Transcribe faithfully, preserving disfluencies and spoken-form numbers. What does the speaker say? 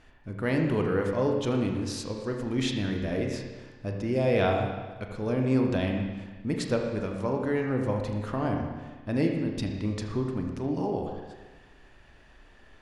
a granddaughter of old John Innes of revolutionary days, a D A R, a colonial dame, mixed up with a vulgar and revolting crime, and even attempting to hoodwink the law.